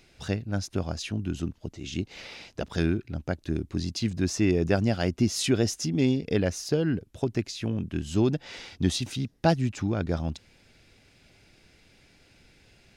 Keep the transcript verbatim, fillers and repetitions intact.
après l'instauration de zones protégées. D'après eux, l'impact positif de ces dernières a été surestimé et la seule protection de zones ne suffit pas du tout à garantir